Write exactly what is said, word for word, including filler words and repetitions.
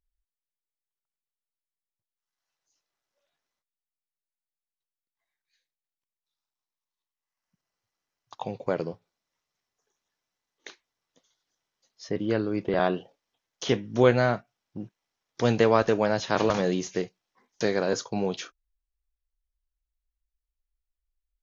Concuerdo. Sería lo ideal. Qué buena, buen debate, buena charla me diste. Te agradezco mucho.